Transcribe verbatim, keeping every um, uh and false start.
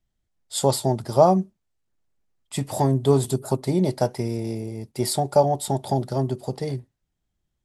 soixante grammes. Tu prends une dose de protéines et t'as tes, tes cent quarante, cent trente grammes de protéines.